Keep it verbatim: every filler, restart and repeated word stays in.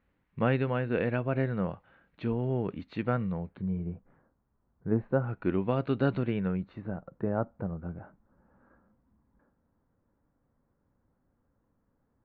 毎度毎度選ばれるのは女王一番のお気に入り、レスター伯ロバート・ダドリーの一座であったのだが、